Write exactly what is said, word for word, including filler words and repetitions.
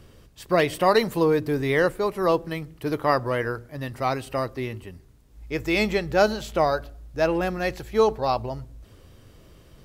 Spray starting fluid through the air filter opening to the carburetor and then try to start the engine. If the engine doesn't start, that eliminates a fuel problem.